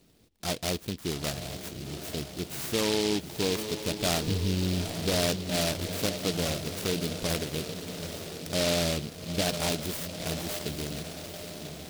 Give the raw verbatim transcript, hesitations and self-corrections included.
I, I think you're right, actually. It's, like, it's so close to Qatar mm-hmm. that, uh, except for the, the trading part of it, uh, that I just, I just forgive it.